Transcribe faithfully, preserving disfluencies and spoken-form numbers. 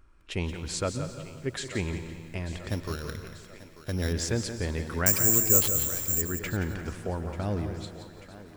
Change was sudden, extreme, and temporary, and there has since been a gradual adjustment and a return to the former values.